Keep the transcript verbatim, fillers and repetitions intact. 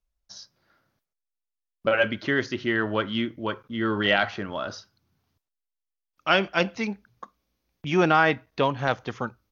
But I'd be curious to hear what you what your reaction was. I I think you and I don't have different